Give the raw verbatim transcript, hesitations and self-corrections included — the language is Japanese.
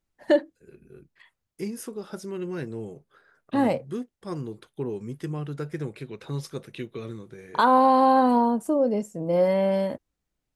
演奏が始まる前の、あの、はい。物販のところを見て回るだけでも結構楽しかった記憶があるので、ああ、そうですね。